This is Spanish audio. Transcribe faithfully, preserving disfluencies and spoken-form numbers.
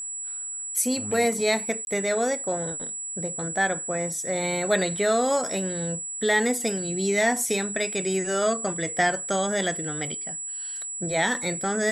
Sí, Un pues médico. ya es que te debo de, con- de contar, pues eh, bueno, yo en planes en mi vida siempre he querido completar todos de Latinoamérica, ¿ya? Entonces